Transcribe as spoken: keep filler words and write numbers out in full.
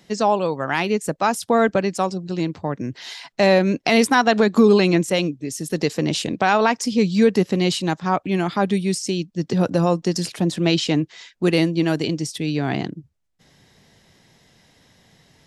is all over, right? It's a buzzword, but it's also really important. Um, and it's not that we're Googling and saying this is the definition, but I would like to hear your definition of how, you know, how do you see the, the whole digital transformation within, you know, the industry you're in?